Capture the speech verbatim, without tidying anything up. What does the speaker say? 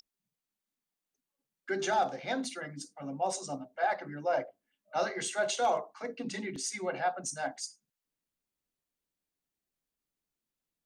Good job. The hamstrings are the muscles on the back of your leg. Now that you're stretched out, click continue to see what happens next.